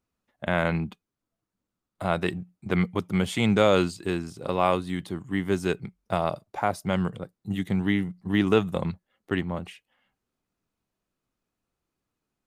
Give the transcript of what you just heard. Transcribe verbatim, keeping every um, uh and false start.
And uh, they, the what the machine does is allows you to revisit uh, past memory. Like you can re relive them pretty much.